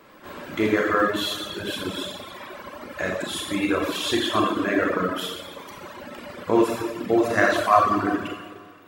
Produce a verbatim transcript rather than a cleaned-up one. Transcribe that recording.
gigahertz. This is at the speed of six hundred megahertz. Both both has five hundred